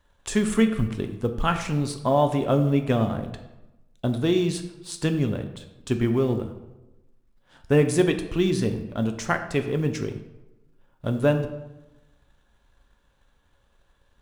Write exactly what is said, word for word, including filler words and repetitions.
Too frequently the passions are the only guide, and these stimulate to bewilder. They exhibit pleasing and attractive imagery, and then